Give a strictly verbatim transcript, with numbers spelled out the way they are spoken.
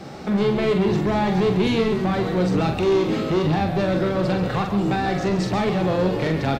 He made his brags, if he in fight was lucky, he'd have their girls and cotton bags in spite of old Kentucky.